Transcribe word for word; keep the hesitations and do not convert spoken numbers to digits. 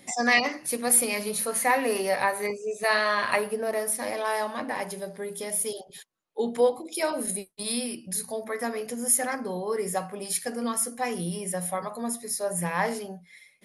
Isso, né? Tipo assim, a gente fosse alheia. Às vezes a, a ignorância ela é uma dádiva, porque assim, o pouco que eu vi do comportamento dos senadores, a política do nosso país, a forma como as pessoas agem,